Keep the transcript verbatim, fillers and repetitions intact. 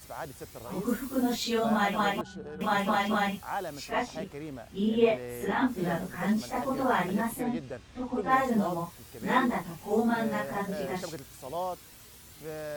فعالي سيادة الرئيس على مشروع حياة كريمة كثيرة جدا شبكة الاتصالات